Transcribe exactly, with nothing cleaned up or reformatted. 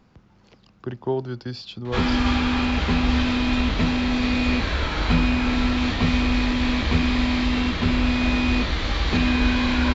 прикол две тысячи двадцать.